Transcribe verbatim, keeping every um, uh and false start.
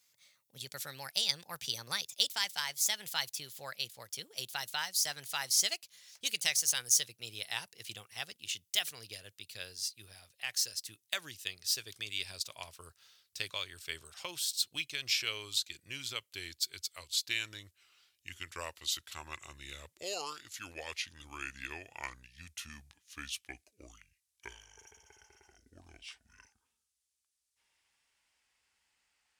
Would you prefer more A M or P M light? eight five five, seven five two, four eight four two, eight five five, seven five, CIVIC. You can text us on the Civic Media app. If you don't have it, you should definitely get it because you have access to everything Civic Media has to offer. Take all your favorite hosts, weekend shows, get news updates. It's outstanding. You can drop us a comment on the app, or if you're watching the radio on YouTube, Facebook, or uh, what else are we on?